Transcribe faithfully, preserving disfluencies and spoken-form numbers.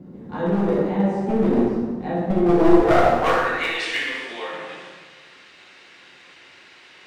I know that as humans, as people who worked in industry before,